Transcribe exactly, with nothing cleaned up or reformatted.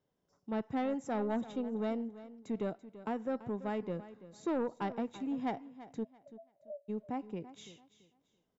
My parents are watching went to the other provider, so I actually had to new package.